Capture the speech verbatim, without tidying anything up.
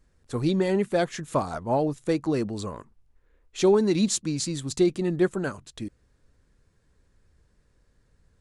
So he manufactured five, all with fake labels on, showing that each species was taken in different altitudes.